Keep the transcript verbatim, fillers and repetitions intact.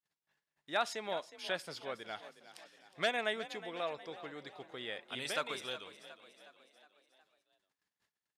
Ja sam imao šesnaest godina. Mene na YouTube gledalo toliko ljudi koliko je. A nisi tako izgledao?